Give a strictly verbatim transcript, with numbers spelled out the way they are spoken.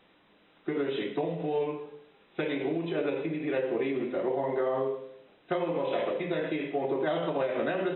közönség tompol, szegény Rócs, ezer színi direktor évül fel rohangál, felolvassák a tizenkét pontot, elszavalják a nemzeti